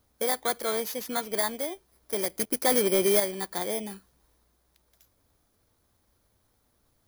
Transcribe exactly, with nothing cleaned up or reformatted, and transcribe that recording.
Era cuatro veces más grande que la típica librería de una cadena.